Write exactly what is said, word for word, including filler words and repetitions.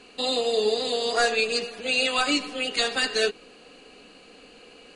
بإثمي وإثمك فتكون